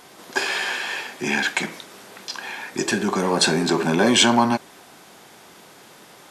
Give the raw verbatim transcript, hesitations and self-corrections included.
Իհարկե, եթե դուք կարողացար ինձ օգնել այն ժամանակ,